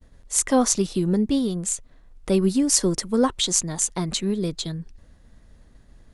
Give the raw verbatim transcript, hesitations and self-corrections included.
Scarcely human beings, they were useful to voluptuousness and to religion.